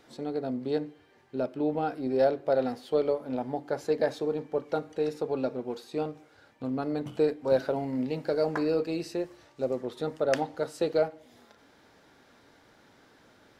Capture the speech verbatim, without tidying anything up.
sino que también la pluma ideal para el anzuelo en las moscas secas. Es súper importante eso por la proporción. Normalmente voy a dejar un link acá, un video que hice, la proporción para moscas secas